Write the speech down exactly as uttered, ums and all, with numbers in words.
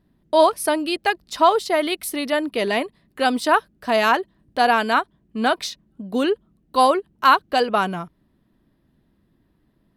ओ सङ्गीतक छओ शैलीक सृजन कयलनि, क्रमशः ख्याल, तराना, नक्श, गुल, कौल आ कलबाना।